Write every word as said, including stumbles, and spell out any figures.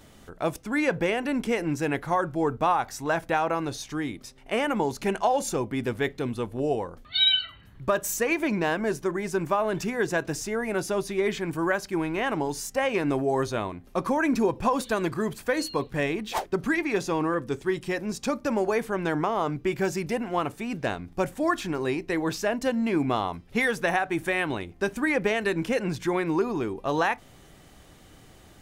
of three abandoned kittens in a cardboard box left out on the street. Animals can also be the victims of war. But saving them is the reason volunteers at the Syrian Association for Rescuing Animals stay in the war zone. According to a post on the group's Facebook page, the previous owner of the three kittens took them away from their mom because he didn't want to feed them. But fortunately, they were sent a new mom. Here's the happy family. The three abandoned kittens join Lulu, a lac